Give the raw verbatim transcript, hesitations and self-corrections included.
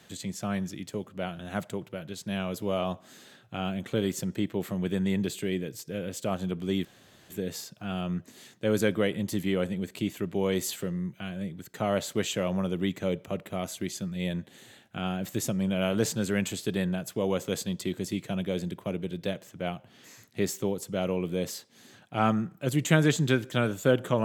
Interesting signs that you talked about and have talked about just now as well, uh, and clearly some people from within the industry that's uh, starting to believe this. Um, there was a great interview, I think, with Keith Rabois from, I think, with Kara Swisher on one of the Recode podcasts recently. And uh, if there's something that our listeners are interested in, that's well worth listening to, because he kind of goes into quite a bit of depth about his thoughts about all of this. Um, as we transition to kind of the third column,